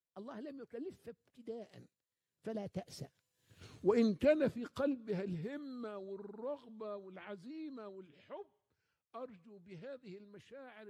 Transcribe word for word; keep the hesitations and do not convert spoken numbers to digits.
الله لم يكلفها ابتداء فلا تأسى. وإن كان في قلبها الهمة والرغبة والعزيمة والحب، أرجو بهذه المشاعر